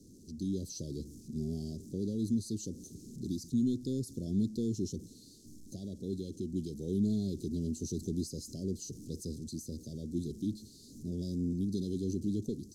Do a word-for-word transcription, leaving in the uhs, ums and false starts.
vždy a všade. No a povedali sme si však, risknime to, správme to, že však káva pôjde, aj keď bude vojna, aj keď neviem, čo všetko by sa stalo, však predsa, či sa káva bude piť, no len nikto nevedel, že príde COVID.